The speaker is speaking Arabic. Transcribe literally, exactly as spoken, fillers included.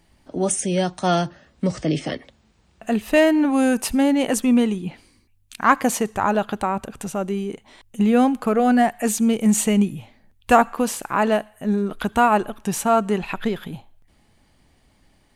والسياق مختلفان. ألفين وثمانية أزمة مالية عكست على قطاعات اقتصادية. اليوم كورونا أزمة إنسانية تعكس على القطاع الاقتصادي الحقيقي.